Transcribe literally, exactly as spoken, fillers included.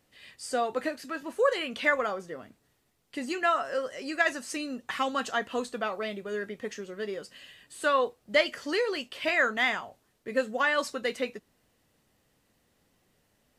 So, because but before they didn't care what I was doing. Because you know, you guys have seen how much I post about Randy, whether it be pictures or videos. So, they clearly care now. Because why else would they take the